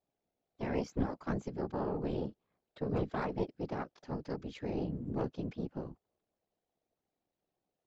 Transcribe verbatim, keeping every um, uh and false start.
There is no conceivable way to revive it without total betraying working people.